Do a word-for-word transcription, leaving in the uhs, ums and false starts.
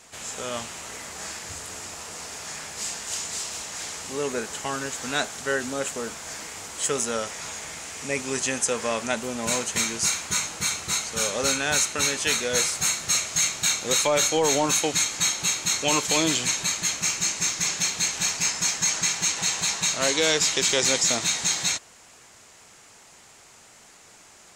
So a little bit of tarnish, but not very much, where it shows a negligence of uh, not doing the oil changes. So other than that, that's pretty much it, guys. The five four, wonderful, wonderful engine. Alright guys, catch you guys next time.